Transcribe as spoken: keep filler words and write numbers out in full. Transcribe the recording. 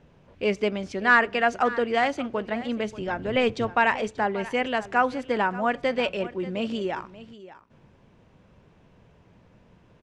Es de mencionar que las autoridades se encuentran investigando el hecho para establecer las causas de la muerte de Erwin Mejía.